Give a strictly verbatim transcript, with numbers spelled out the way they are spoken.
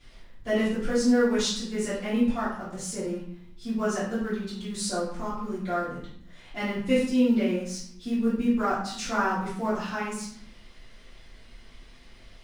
That if the prisoner wished to visit any part of the city, he was at liberty to do so, properly guarded, and in fifteen days he would be brought to trial before the highest